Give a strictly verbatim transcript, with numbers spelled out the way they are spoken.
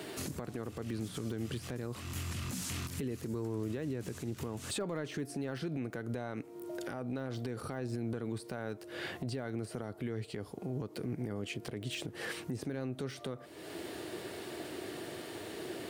партнера по бизнесу в доме престарелых. Или это был дядя, я так и не понял. Все оборачивается неожиданно, когда однажды Хайзенбергу ставят диагноз рак легких. Вот, очень трагично. Несмотря на то, что